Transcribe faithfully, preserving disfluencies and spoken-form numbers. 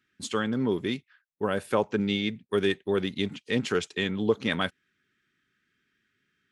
during the movie where I felt the need or the or the in- interest in looking at my